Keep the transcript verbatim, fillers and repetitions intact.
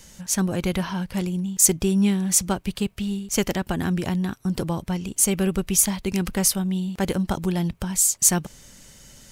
Sambut Aidilha kali ini. Sedihnya sebab P K P, saya tak dapat nak ambil anak untuk bawa balik. Saya baru berpisah dengan bekas suami pada empat bulan lepas. Sabar.